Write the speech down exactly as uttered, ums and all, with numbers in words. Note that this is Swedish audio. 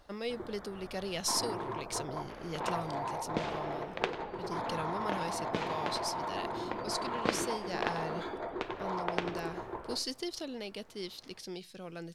Man är ju på lite olika resor liksom, i, i ett land liksom, vad man predikar om, vad man har i sitt bagage och så vidare. Vad skulle du säga är annorlunda positivt eller negativt liksom, i förhållande